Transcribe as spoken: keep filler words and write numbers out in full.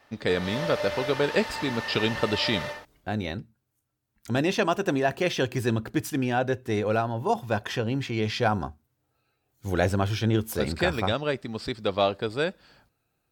הם קיימים ואתה יכול לקבל אקס פי עם הקשרים חדשים. מעניין. מעניין שאמרת את המילה קשר, כי זה מקפיץ לי מיד את uh, עולם המבוך והקשרים שיש שם. ואולי זה משהו שנרצה, אם כן, ככה. אז כן, לגמרי הייתי מוסיף דבר כזה.